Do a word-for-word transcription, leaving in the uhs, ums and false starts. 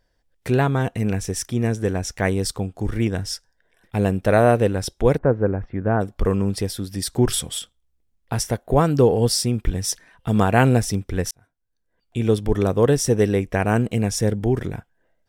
clama en las esquinas de las calles concurridas. A la entrada de las puertas de la ciudad pronuncia sus discursos. ¿Hasta cuándo, oh simples, amarán la simpleza? Y los burladores se deleitarán en hacer burla.